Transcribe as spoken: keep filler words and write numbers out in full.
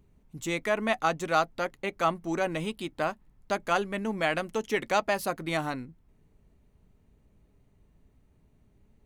ਜੇਕਰ ਮੈਂ ਅੱਜ ਰਾਤ ਤੱਕ ਇਹ ਕੰਮ ਪੂਰਾ ਨਹੀਂ ਕੀਤਾ ਤਾਂ ਕੱਲ੍ਹ ਮੈਨੂੰ ਮੈਡਮ ਤੋਂ ਝਿੜਕਾਂ ਪੈ ਸਕਦੀਆਂ ਹਨ।